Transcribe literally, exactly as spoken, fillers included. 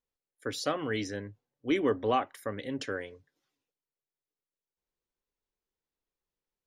For some reason, we were blocked from entering.